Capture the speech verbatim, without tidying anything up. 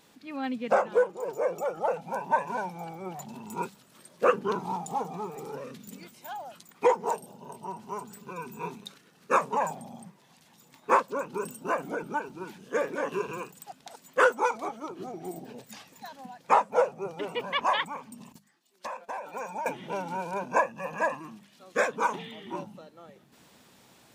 if you want to get it on. You tell him. That night.